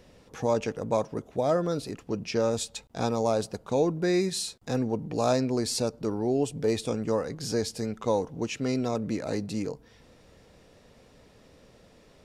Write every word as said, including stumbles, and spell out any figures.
project about requirements, it would just analyze the code base and would blindly set the rules based on your existing code, which may not be ideal.